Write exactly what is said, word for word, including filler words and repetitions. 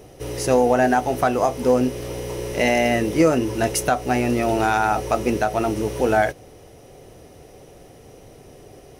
So wala na akong follow up doon. And yun, nag-stop ngayon yung uh, pagbenta ko ng Blue Polar.